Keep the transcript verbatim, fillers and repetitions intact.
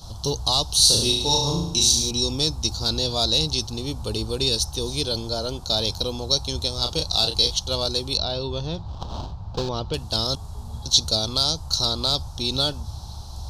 तो आप सभी को हम इस वीडियो में दिखाने वाले हैं जितनी भी बड़ी बड़ी हस्ती होगी, रंगारंग कार्यक्रम होगा, क्योंकि वहाँ पे आर्केस्ट्रा वाले भी आए हुए हैं। तो वहाँ पे डांस, गाना, खाना पीना